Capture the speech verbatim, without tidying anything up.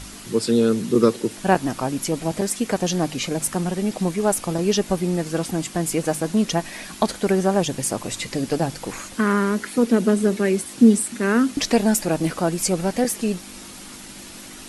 w ocenie dodatków. Radna Koalicji Obywatelskiej Katarzyna Kisielewska-Mardyniuk mówiła z kolei, że powinny wzrosnąć pensje zasadnicze, od których zależy wysokość tych dodatków. A kwota bazowa jest niska. czternastu radnych Koalicji Obywatelskiej